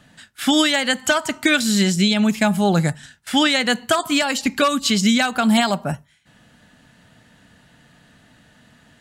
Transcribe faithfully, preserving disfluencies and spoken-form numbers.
Voel jij dat dat de cursus is die je moet gaan volgen? Voel jij dat dat de juiste coach is die jou kan helpen?